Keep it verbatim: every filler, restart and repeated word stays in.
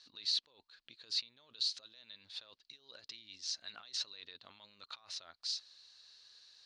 immediately spoke because he noticed Olenin felt ill at ease and isolated among the Cossacks.